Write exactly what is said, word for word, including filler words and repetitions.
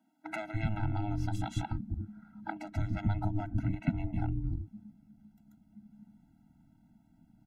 gyrru hynna mewn wythnos nesa. Ond dydw i ddim yn gwybod pryd yn union.